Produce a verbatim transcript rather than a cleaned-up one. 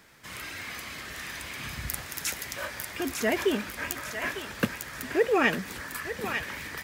Good doggy. Good doggy. Good one. Good one.